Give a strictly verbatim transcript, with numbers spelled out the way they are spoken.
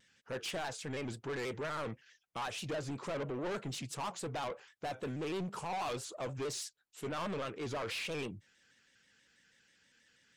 her chest. Her name is Brene Brown. Uh, she does incredible work, and she talks about that the main cause of this phenomenon is our shame.